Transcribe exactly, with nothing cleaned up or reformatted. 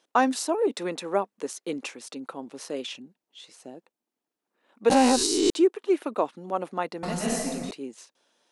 "I'm sorry to interrupt this interesting conversation," she said, "but I have stupidly forgotten one of my domestic duties.